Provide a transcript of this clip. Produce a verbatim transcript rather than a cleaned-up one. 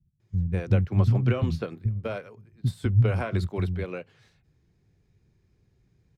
Eh, där Thomas von Brömsen, superhärlig skådespelare,